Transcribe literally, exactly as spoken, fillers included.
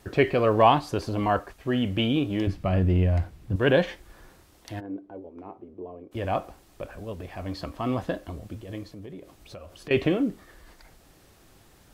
Particular Ross, this is a Mark three B used by the, uh, the British, and I will not be blowing it up, but I will be having some fun with it, and we'll be getting some video. So stay tuned.